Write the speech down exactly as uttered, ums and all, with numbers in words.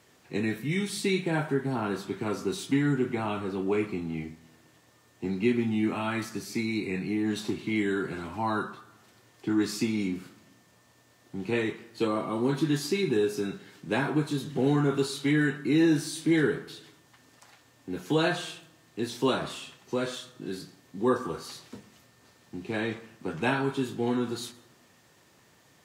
And if you seek after God, it's because the Spirit of God has awakened you and given you eyes to see and ears to hear and a heart to receive. Okay, so I want you to see this, and that which is born of the Spirit is spirit. And the flesh is flesh. Flesh is worthless. Okay, but that which is born of the Spirit